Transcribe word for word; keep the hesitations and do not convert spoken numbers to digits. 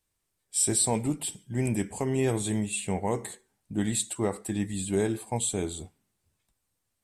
C'est sans doute l'une des premières émissions rock de l'histoire télévisuelle française.